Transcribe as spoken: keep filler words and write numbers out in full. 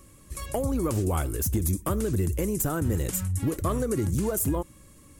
Only Rebel Wireless gives you unlimited anytime minutes with unlimited U S long.